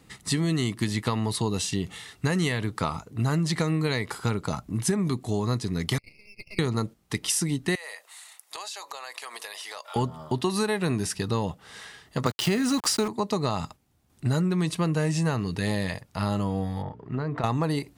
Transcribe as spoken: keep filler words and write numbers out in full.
ジムに行く時間もそうだし、何やるか、何時間ぐらいかかるか、全部こう、なんていうんだ、逆にようになってきすぎて、どうしようかな今日みたいな日が訪れるんですけど、やっぱ継続することが何でも一番大事なので、あの、なんかあんまり